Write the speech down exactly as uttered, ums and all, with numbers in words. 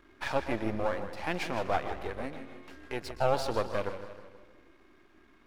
help you be more intentional about your giving, it's also a better